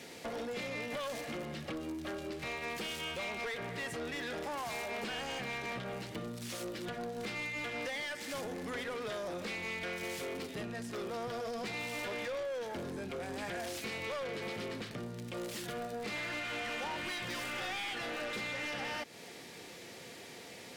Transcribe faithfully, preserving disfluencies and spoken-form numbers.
Don't break this little heart of mine. There's no greater love than this love of yours and mine. Whoa. You walk with your man in the sky.